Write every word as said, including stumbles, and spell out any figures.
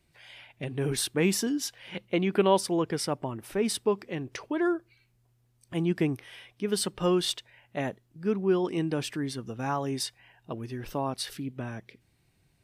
and no spaces. And you can also look us up on Facebook and Twitter, and you can give us a post at Goodwill Industries of the Valleys uh, with your thoughts, feedback,